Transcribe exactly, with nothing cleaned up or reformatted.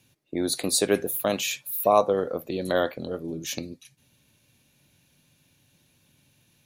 He was considered the French "father" of the American Revolution.